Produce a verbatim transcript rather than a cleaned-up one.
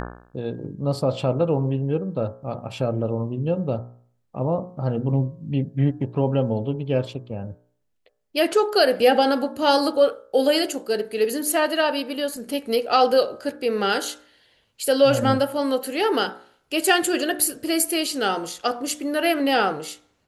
E, nasıl açarlar onu bilmiyorum da, a- aşarlar onu bilmiyorum da. Ama hani bunun bir büyük bir problem olduğu bir gerçek yani. Ya çok garip ya, bana bu pahalılık o- olayı da çok garip geliyor. Bizim Serdar abi biliyorsun, teknik aldığı kırk bin maaş. İşte lojmanda Aynen. falan oturuyor ama geçen çocuğuna ps- PlayStation almış. altmış bin liraya mı ne almış?